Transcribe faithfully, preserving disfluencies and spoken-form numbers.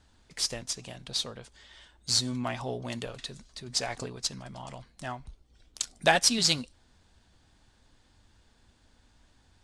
extents again to sort of zoom my whole window to, to exactly what's in my model. Now, that's using